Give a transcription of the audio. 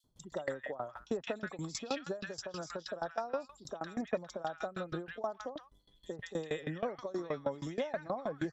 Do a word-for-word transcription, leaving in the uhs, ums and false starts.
política adecuada. Sí, está en comisión, ya empezaron a ser tratados y también estamos tratando en Río Cuarto este, el nuevo código de movilidad, ¿no? El